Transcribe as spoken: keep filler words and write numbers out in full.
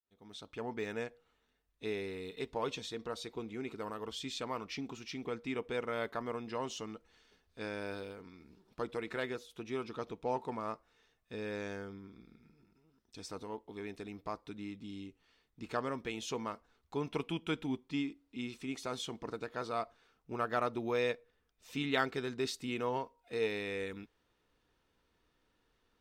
come sappiamo bene, e, e poi c'è sempre la second unit che dà una grossissima mano, cinque su cinque al tiro per Cameron Johnson. Eh, poi Torrey Craig a sto giro ha giocato poco, ma ehm, c'è stato ovviamente l'impatto di, di, di Cameron Payne. Insomma, contro tutto e tutti i Phoenix Suns sono portati a casa una gara due, figlia anche del destino, e